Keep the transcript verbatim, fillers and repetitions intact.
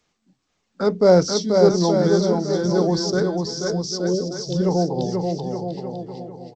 Impasse Suzanne Lambert, zéro sept, Guilherand.